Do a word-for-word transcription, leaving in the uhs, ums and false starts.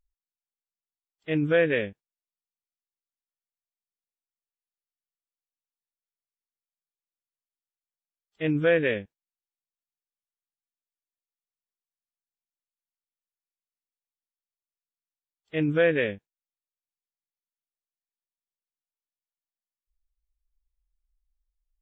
Envere. Envere. Envere.